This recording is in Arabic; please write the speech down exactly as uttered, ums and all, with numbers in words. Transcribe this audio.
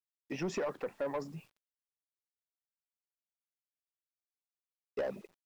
جوسي اكتر، فاهم قصدي؟ يعني